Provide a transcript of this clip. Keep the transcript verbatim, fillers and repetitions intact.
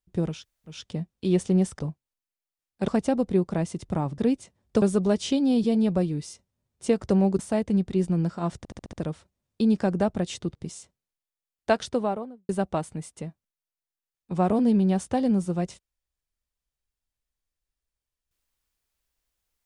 перышки, и если не скрыл. Хотя бы приукрасить правду, грыть, то разоблачения я не боюсь. Те, кто могут сайты непризнанных авторов, и никогда прочтут пись. Так что ворона в безопасности. Вороной меня стали называть